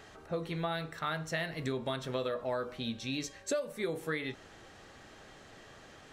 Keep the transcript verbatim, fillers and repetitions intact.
Pokemon content. I do a bunch of other R P Gs, so feel free to